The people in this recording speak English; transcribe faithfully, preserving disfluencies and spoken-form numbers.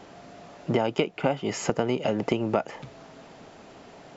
Their gatecrash is certainly anything but.